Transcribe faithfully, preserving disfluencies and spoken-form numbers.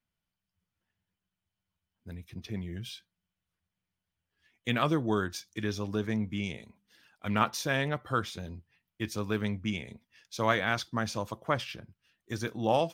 Then he continues. In other words, it is a living being. I'm not saying a person, it's a living being. So I ask myself a question. Is it lawful